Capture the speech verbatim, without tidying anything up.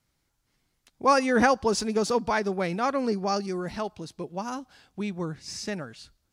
While you're helpless, and he goes, oh, by the way, not only while you were helpless, but while we were sinners.